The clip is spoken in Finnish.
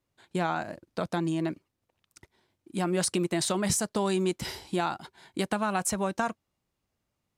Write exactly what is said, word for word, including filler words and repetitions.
ja, tota niin, ja myöskin miten somessa toimit ja, ja tavallaan, että se voi tarkoittaa